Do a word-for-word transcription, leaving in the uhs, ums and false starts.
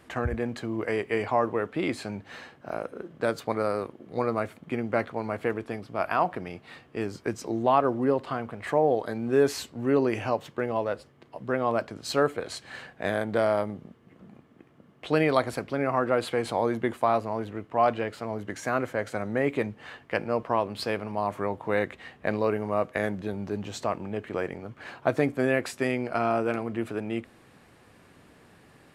turn it into a, a hardware piece. And uh, that's one of the, one of my, getting back to one of my favorite things about Alchemy is it's a lot of real-time control, and this really helps bring all that, bring all that to the surface. And um, plenty, like I said, plenty of hard drive space, all these big files and all these big projects and all these big sound effects that I'm making, got no problem saving them off real quick and loading them up, and, and then just start manipulating them. I think the next thing uh, that I'm going to do for the Nico